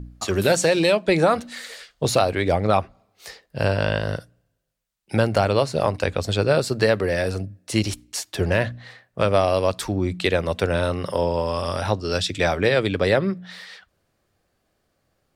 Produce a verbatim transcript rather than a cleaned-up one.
Så du deg selv opp, ikke sant? Og så er du i gang da. Eh, men der og da, så ante jeg hva som skjedde, så det ble en sånn dritt-turné. Og jeg var, var to uker igjen av turneen, og jeg hadde det skikkelig jævlig, og ville bare hjem.